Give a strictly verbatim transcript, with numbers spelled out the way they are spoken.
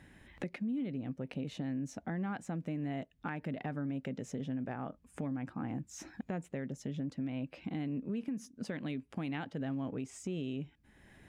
The community implications are not something that I could ever make a decision about for my clients. That's their decision to make. And we can certainly point out to them what we see.